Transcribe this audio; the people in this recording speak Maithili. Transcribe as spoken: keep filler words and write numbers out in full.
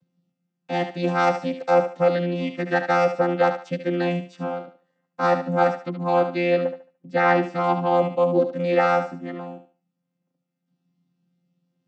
ऐतिहासिक स्थल नीक जकाँ संरक्षित नहि छल आ ध्वस्त भऽ गेल, जाहिसँ हम बहुत निराश भेलहुँ।